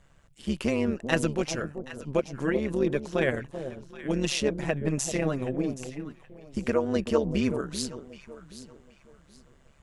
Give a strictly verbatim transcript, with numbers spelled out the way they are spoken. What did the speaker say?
He came as a butcher, but gravely declared, when the ship had been sailing a week, he could only kill beavers.